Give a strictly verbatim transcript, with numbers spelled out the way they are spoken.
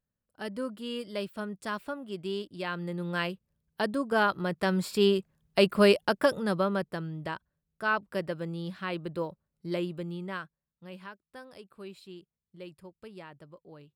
ꯑꯗꯨꯒꯤ ꯂꯩꯐꯝ ꯆꯥꯐꯝꯒꯤꯗꯤ ꯌꯥꯝꯅ ꯅꯨꯡꯉꯥꯏ, ꯑꯗꯨꯒ ꯃꯇꯝꯁꯤ ꯑꯩꯈꯣꯏ ꯑꯀꯛꯅꯕ ꯃꯇꯝꯗ ꯀꯥꯞꯀꯗꯕꯅꯤ ꯍꯥꯏꯕꯗꯣ ꯂꯩꯕꯅꯤꯅ ꯉꯥꯏꯍꯥꯛꯇꯪ ꯑꯩꯈꯣꯏꯁꯤ ꯂꯩꯊꯣꯛꯄ ꯌꯥꯗꯕ ꯑꯣꯏ꯫